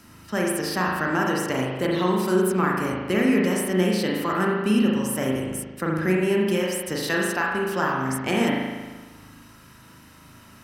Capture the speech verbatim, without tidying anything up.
Place the shop for Mother's Day, then Whole Foods Market. They're your destination for unbeatable savings, from premium gifts to show-stopping flowers and